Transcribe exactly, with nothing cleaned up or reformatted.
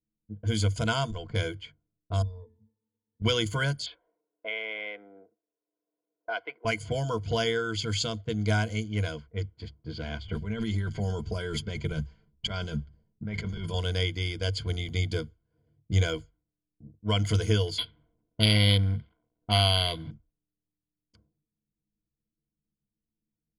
who's a phenomenal coach, um, Willie Fritz. And I think like former players or something got, you know, it just disaster. Whenever you hear former players making a, trying to make a move on an A D, that's when you need to, you know, run for the hills. And, um,